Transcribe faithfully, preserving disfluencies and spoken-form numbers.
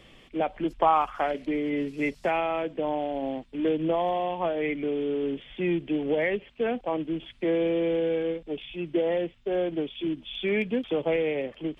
la plupart des États dans le nord et le sud-ouest, tandis que le sud-est, le sud-sud serait plus